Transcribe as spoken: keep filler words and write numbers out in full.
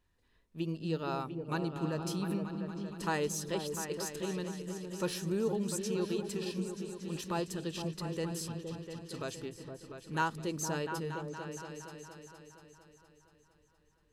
Wegen ihrer manipulativen, teils rechtsextremen, verschwörungstheoretischen und spalterischen Tendenzen, zum Beispiel Nachdenkseite,